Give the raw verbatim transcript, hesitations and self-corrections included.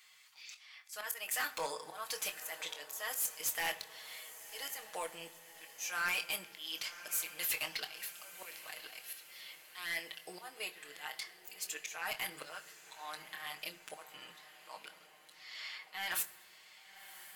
So as an example, one of the things that Richard says is that it is important to try and lead a significant life, a worthwhile life. And one way to do that is to try and work on an important problem. And of